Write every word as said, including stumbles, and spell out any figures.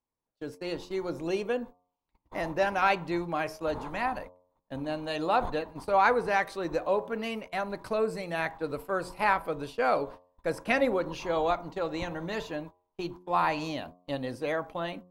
just as she was leaving, and then I'd do my Sledge-O-Matic. And then they loved it. And so I was actually the opening and the closing act of the first half of the show, because Kenny wouldn't show up until the intermission. He'd fly in in his airplane.